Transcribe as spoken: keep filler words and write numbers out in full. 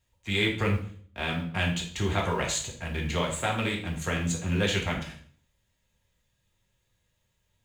the apron, um, and to have a rest and enjoy family and friends and leisure time.